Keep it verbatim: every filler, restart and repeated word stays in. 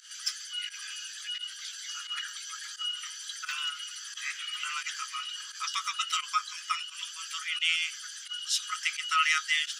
Ada lagi tak Pak? Apakah betul Pak tentang Gunung Guntur ini seperti kita lihat di